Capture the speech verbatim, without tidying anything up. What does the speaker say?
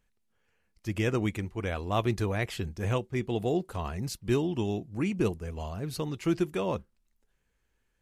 Together we can put our love into action to help people of all kinds build or rebuild their lives on the truth of God.